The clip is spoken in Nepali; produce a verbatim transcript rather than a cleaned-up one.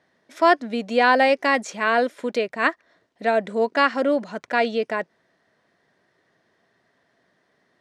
शपथ विद्यालयका झ्याल फुटेका र ढोकाहरू भत्काइएका